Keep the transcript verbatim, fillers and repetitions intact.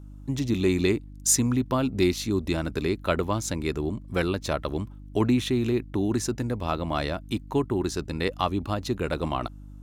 പൂഞ്ച് ജില്ലയിലെ സിംലിപാൽ ദേശീയോദ്യാനത്തിലെ കടുവാസങ്കേതവും വെള്ളച്ചാട്ടവും ഒഡീഷയിലെ ടൂറിസത്തിന്റെ ഭാഗമായ ഇക്കോ ടൂറിസത്തിന്റെ അവിഭാജ്യ ഘടകമാണ്.